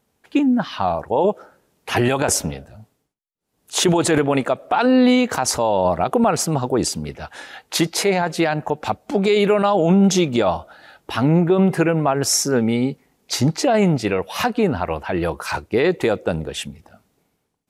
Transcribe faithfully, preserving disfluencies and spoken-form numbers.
확인하러 달려갔습니다. 십오 절에 보니까 빨리 가서라고 말씀하고 있습니다. 지체하지 않고 바쁘게 일어나 움직여 방금 들은 말씀이 진짜인지를 확인하러 달려가게 되었던 것입니다.